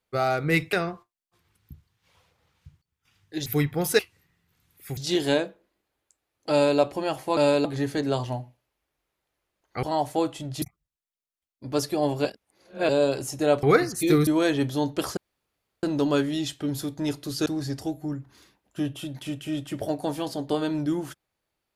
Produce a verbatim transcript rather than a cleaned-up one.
Bah, mec, hein, Je faut y penser. Faut... dirais euh, la première fois euh, que j'ai fait de l'argent. La Ah première fois où tu te dis, parce qu'en vrai, euh, c'était la première fois ouais, parce c'était que aussi. ouais, j'ai besoin de personne dans ma vie, je peux me soutenir tout seul, tout, c'est trop cool. Tu, tu, tu, tu, tu prends confiance en toi-même de ouf.